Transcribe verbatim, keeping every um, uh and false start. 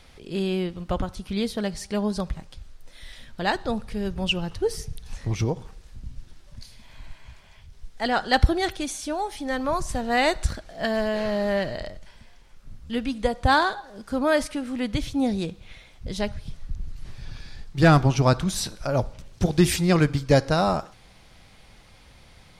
et en particulier sur la sclérose en plaques. Voilà, donc euh, bonjour à tous. Bonjour. Alors, la première question, finalement, ça va être euh, le big data. Comment est-ce que vous le définiriez, Jacques? Bien, bonjour à tous. Alors, pour définir le big data,